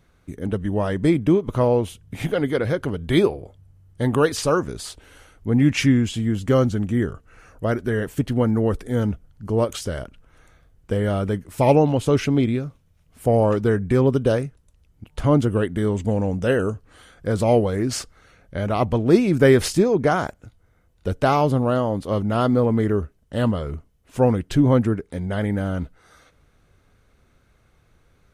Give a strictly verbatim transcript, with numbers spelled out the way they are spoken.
N W Y A B, do it because you're going to get a heck of a deal and great service when you choose to use Guns and Gear right there at fifty-one North in Gluckstadt. They uh, they follow them on social media for their deal of the day. Tons of great deals going on there, as always. And I believe they have still got the thousand rounds of nine millimeter ammo for only two hundred ninety-nine dollars.